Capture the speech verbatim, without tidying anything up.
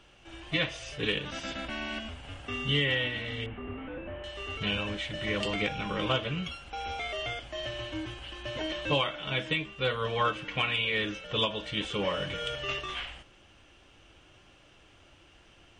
Yes, it is. Yay! Now we should be able to get number eleven. Oh, I think the reward for twenty is the level two sword.